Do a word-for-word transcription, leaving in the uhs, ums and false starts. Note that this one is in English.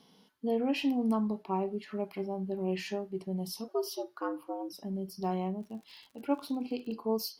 The irrational number pi, which represents the ratio between a circle's circumference and its diameter, approximately equals